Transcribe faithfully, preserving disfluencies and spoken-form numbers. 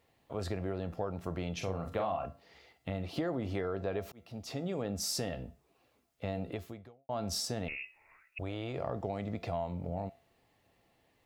was going to be really important for being children of God. And here we hear that if we continue in sin, and if we go on sinning, we are going to become more